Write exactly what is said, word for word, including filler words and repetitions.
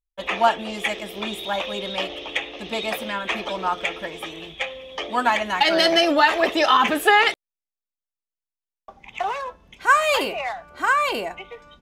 Like, what music is least likely to make the biggest amount of people not go crazy? We're not in that group. And then they went with the opposite? Hello? Hi. Hi. This is